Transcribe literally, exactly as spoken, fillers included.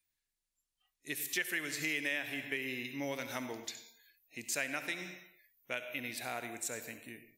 If Geoffrey was here now, he'd be more than humbled. He'd say nothing, but in his heart he would say thank you.